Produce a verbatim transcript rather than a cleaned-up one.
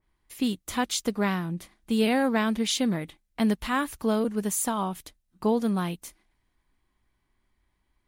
feet touched the ground, the air around her shimmered, and the path glowed with a soft, golden light.